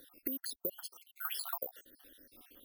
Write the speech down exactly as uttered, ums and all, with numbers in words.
speaks best to yourself.